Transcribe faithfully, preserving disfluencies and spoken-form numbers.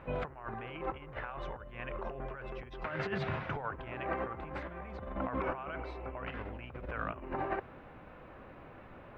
From our made in-house organic cold-pressed juice cleanses to organic protein smoothies, our products are in a league of their own.